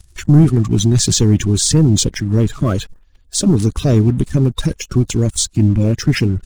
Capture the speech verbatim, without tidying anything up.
If movement was necessary to ascend such a great height, some of the clay would become attached to its rough skin by attrition,